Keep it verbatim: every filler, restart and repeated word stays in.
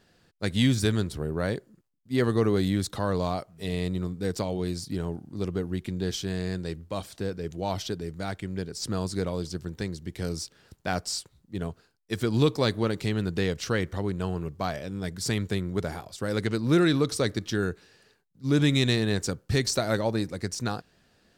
like used inventory, right? You ever go to a used car lot and, you know, it's always, you know, a little bit reconditioned. They've buffed it. They've washed it. They've vacuumed it. It smells good, all these different things, because that's, you know, if it looked like when it came in the day of trade, probably no one would buy it. And like same thing with a house, right? Like if it literally looks like that you're living in it and it's a pigsty, like all these, like it's not.